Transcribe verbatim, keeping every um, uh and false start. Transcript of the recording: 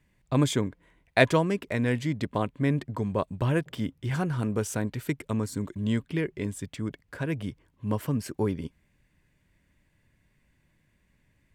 ꯑꯃꯁꯨꯡ atomic energy ꯗꯤꯄꯥꯔꯠꯃꯦꯟꯠꯒꯨꯝꯕ ꯚꯥꯔꯠꯀꯤ ꯏꯍꯥꯟ ꯍꯥꯟꯕ ꯁꯥꯏꯟꯇꯤꯐꯤꯛ ꯑꯃꯁꯨꯡ ꯅ꯭ꯌꯨꯀ꯭ꯂꯤꯌꯔ ꯏꯟꯁꯇꯤꯇ꯭ꯌꯨꯠ ꯈꯔꯒꯤ ꯃꯐꯝꯁꯨ ꯑꯣꯏꯔꯤ꯫